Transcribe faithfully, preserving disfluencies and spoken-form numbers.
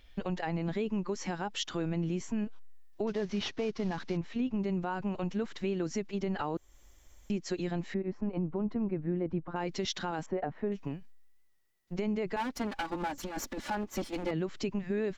und einen Regenguss herabströmen ließen, oder sie spähte nach den fliegenden Wagen und Luftvelocipeden aus, die zu ihren Füßen in buntem Gewühle die breite Straße erfüllten. Denn der Garten Aromatias befand sich in der luftigen Höhe